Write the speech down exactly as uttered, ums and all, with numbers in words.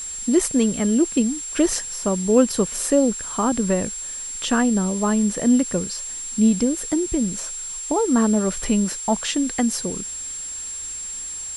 Listening and looking, Chris saw bolts of silk, hardware, china, wines and liquors, needles and pins, all manner of things auctioned and sold.